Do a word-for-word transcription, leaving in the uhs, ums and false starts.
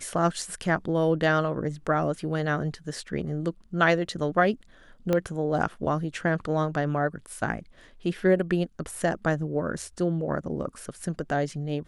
He slouched his cap low down over his brow as he went out into the street and looked neither to the right nor to the left while he tramped along by Margaret's side. He feared of being upset by the words, still more the looks of sympathizing neighbors